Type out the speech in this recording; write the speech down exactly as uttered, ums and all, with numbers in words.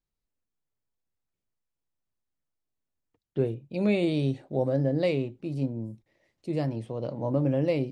对，因为我们人类毕竟就像你说的，我们人类